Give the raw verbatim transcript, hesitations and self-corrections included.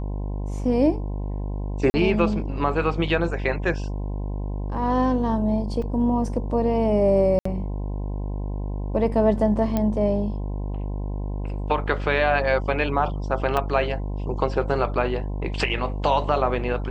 ¿Sí? Sí, dos, Mm, más de dos millones de gentes. ah, la mecha, ¿y cómo es que puede, puede caber tanta gente ahí? Porque fue, eh, fue en el mar, o sea, fue en la playa, fue un concierto en la playa, y se llenó toda la avenida